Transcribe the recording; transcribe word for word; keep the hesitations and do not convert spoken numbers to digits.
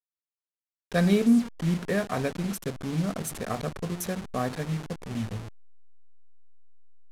Daneben blieb er allerdings der Bühne als Theaterproduzent weiterhin verbunden.